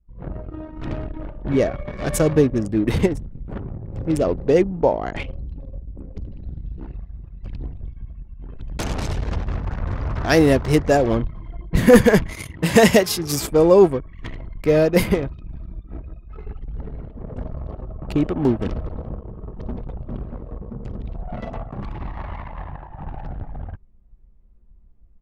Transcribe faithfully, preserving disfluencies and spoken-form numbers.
Yeah, that's how big this dude is. He's a big boy. I didn't have to hit that one. That shit just fell over. God damn. Keep it moving.